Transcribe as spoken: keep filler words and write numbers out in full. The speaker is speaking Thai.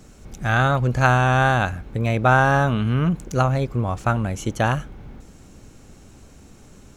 อ้าวคุณทาเป็นไงบ้างเล่าให้คุณหมอฟังหน่อยสิจ๊ะ